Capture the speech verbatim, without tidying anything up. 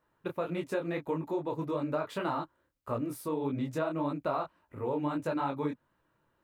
ಫರ್ನಿಚರ್ನೇ ಕೊಂಡ್ಕೋಬಹುದು ಅಂದಾಕ್ಷಣ ಕನ್ಸೋ ನಿಜಾನೋ ಅಂತ ರೋಮಾಂಚನ ಆಗೋಯ್ತು.